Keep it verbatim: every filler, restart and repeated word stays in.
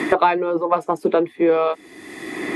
rein oder sowas, was du dann für